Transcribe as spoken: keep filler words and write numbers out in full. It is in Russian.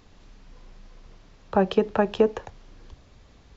пакет пакет